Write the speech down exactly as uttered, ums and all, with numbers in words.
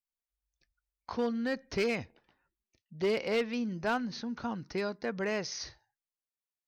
Konnet te, det är vindan som kan till att det bläs.